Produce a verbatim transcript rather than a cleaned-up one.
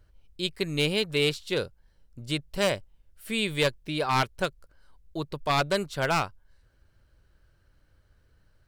इक नेहे देश च जित्थै फी व्यक्ति आर्थिक उत्पादन छड़ा